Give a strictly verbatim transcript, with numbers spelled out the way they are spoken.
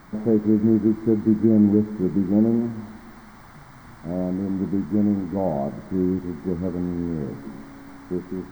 Pleasures me we should begin with the beginning, and in the beginning God created the heaven and the earth. This is